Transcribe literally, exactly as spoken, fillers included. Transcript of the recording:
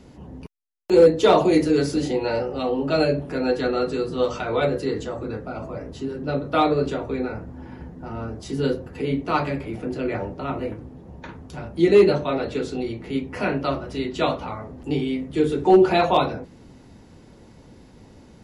这个教会这个事情呢，啊，我们刚才刚才讲到，就是说海外的这些教会的败坏，其实那么大陆的教会呢，啊，其实可以大概可以分成两大类，啊，一类的话呢，就是你可以看到的这些教堂，你就是公开化的。